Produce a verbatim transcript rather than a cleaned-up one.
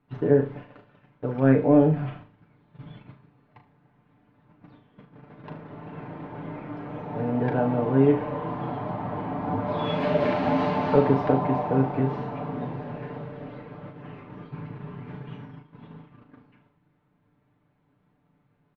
There's the white one. And it on the leaf. Focus, focus, focus.